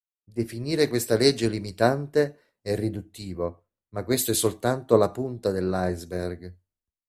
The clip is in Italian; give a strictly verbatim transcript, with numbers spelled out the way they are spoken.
Definire questa legge limitante è riduttivo, ma questo è soltanto la punta dell'iceberg.